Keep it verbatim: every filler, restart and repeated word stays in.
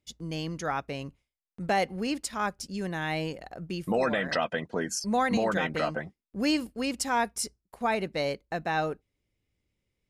name dropping, but we've talked, you and I, before. More name dropping, please. More name More dropping. Name dropping. We've we've talked quite a bit about